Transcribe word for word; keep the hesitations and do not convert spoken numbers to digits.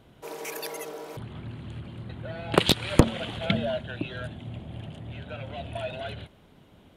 Uh, we have a kayaker here. He's going to run my life.